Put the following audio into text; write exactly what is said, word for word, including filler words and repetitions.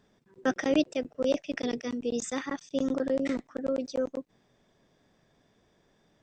bakaba biteguye kwigaragambiriza hafi y'ingoro y'Umukuru w'Igihugu